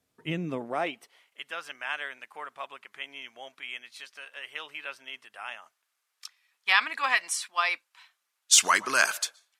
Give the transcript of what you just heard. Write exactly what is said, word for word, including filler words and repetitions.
in the right, it doesn't matter. In the court of public opinion, it won't be, and it's just a, a hill he doesn't need to die on. Yeah, I'm going to go ahead and swipe. Swipe left.